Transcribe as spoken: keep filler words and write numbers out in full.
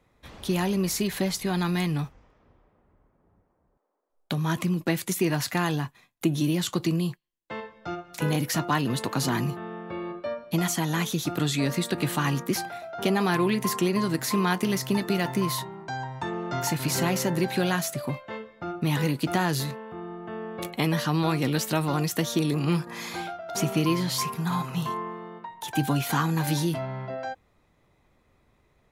και η άλλη μισή ηφαίστειο αναμένω. Το μάτι μου πέφτει στη δασκάλα, την κυρία Σκοτεινή. Την έριξα πάλι μες στο καζάνι. Ένα σαλάχι έχει προσγειωθεί στο κεφάλι της και ένα μαρούλι της κλείνει το δεξί μάτι λες κι είναι πειρατής. Ξεφυσάει σαν τρίπιο λάστιχο. Με αγριοκοιτάζει. Ένα χαμόγελο στραβώνει στα χείλη μου. Ψιθυρίζω συγγνώμη και τη βοηθάω να βγει.